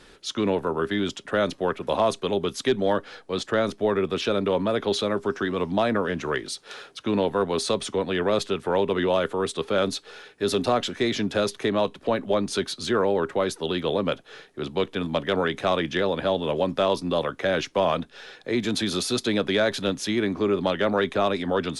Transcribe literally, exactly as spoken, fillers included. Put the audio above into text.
Schoonover refused transport to the hospital, but Skidmore was transported to the Shenandoah Medical Center for treatment of minor injuries. Schoonover was subsequently arrested for O W I first offense. His intoxication test came out to point one six zero, or twice the legal limit. He was booked into the Montgomery County Jail and held on a one thousand dollars cash bond. Agencies assisting at the accident scene included the Montgomery County Emergency